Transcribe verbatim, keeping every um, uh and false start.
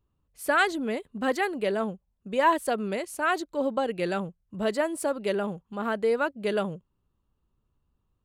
साँझमे भजन गेलहुँ, बियाहसबमे साँझ कोहबर गेलहुँ, भजनसब गेलहुँ, महादेवक गेलहुँ।